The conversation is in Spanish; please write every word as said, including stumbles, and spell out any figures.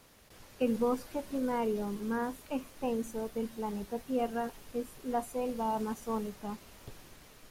El bosque primario más extenso del planeta Tierra es la selva amazónica.